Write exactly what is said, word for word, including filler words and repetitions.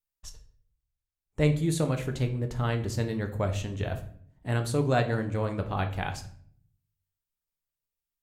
Thank you so much for taking the time to send in your question, Jeff, and I'm so glad you're enjoying the podcast.